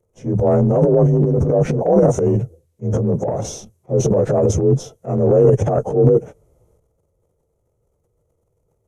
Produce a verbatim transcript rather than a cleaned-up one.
Hereby another one-hit winner production on our feed, Income Advice, hosted by Travis Woods, our narrator Kat Corbett.